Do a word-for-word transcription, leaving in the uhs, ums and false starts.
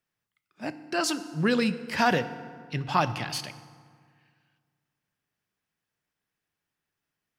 That doesn't really cut it in podcasting.